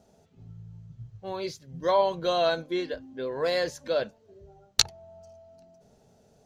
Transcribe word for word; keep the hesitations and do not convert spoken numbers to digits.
Who is the brown girl with the red skirt?